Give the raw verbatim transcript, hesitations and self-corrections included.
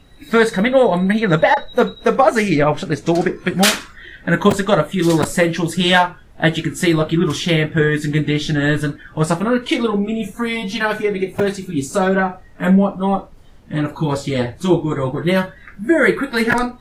first come in, oh, I'm hearing the bat, the, the buzzer here. I'll shut this door a bit, bit more. And of course, they've got a few little essentials here. As you can see, like your little shampoos and conditioners and all stuff. Another cute little mini fridge, you know, if you ever get thirsty for your soda and whatnot. And of course, yeah, it's all good, all good. Now, very quickly, Helen,